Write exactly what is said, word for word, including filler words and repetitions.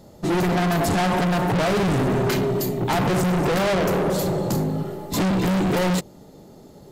She's gonna attack them a crazy. Opposite girls. She beat them.